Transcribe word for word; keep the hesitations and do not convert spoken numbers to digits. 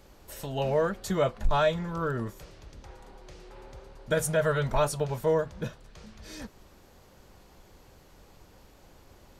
floor to a pine roof. That's never been possible before.